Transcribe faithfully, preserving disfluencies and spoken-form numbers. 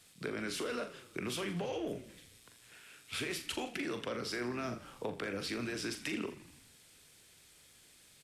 de Venezuela, que no soy bobo, soy estúpido para hacer una operación de ese estilo.